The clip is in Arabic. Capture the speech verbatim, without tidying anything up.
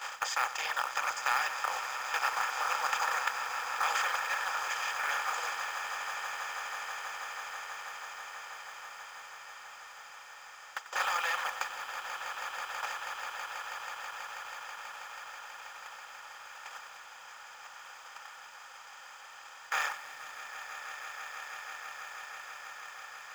ساعتين او ثلاث ساعات او كده محمول واتفرج او في مكان مش مقفول. ولا ولا يهمك.